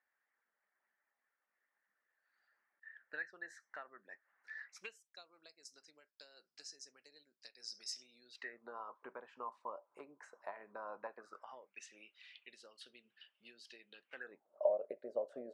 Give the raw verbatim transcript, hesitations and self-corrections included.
The next one is carbon black. So this carbon black is nothing but uh, this is a material that is basically used in uh, preparation of uh, inks, and uh, that is how basically it is also been used in uh, coloring, or it is also used